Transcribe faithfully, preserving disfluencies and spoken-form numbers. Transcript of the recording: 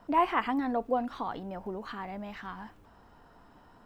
ได้ค่ะถ้างั้นรบกวนขออีเมลคุณลูกค้าได้ไหมคะ